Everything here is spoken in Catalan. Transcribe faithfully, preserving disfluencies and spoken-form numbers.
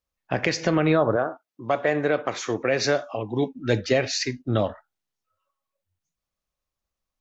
Aquesta maniobra va prendre per sorpresa el grup d'Exèrcit Nord.